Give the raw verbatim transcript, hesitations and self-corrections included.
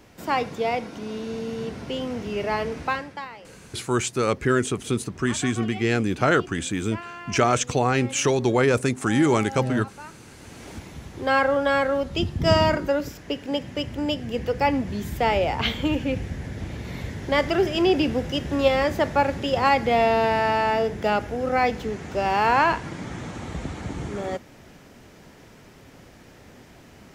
Saja di pinggiran pantai. His first uh, appearance of since the preseason began, the entire preseason. Josh Klein showed the way, I think, for you on a couple of your. Naru-naru tiker, terus piknik-piknik gitu kan bisa ya. Nah terus ini di bukitnya seperti ada gapura juga. Nah